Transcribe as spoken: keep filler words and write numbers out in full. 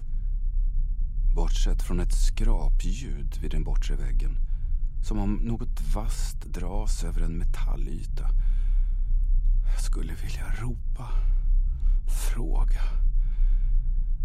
Bortsett från ett skrapljud vid den bortre väggen, som om något vasst dras över en metallyta. Jag skulle vilja ropa, fråga.